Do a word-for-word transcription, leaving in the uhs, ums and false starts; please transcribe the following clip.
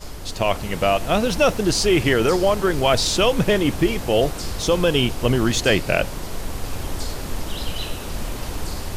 It's talking about, oh, there's nothing to see here. They're wondering why so many people, so many, let me restate that.